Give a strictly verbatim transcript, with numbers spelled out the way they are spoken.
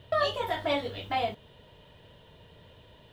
นี่แกจะเป็นหรือไม่เป็น